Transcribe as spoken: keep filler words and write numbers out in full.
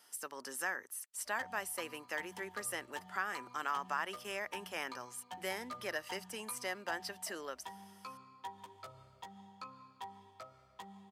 Desserts. Start by saving thirty-three percent with Prime on all body care and candles. Then get a fifteen stem bunch of tulips.